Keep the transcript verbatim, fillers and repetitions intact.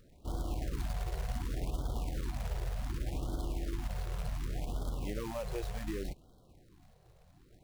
You know what, this video is